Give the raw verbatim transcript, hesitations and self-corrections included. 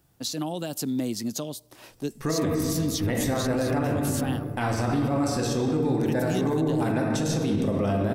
And all that's amazing. It's all the profound. A zabývala se soudobou literatурou a nadčasovým problémem.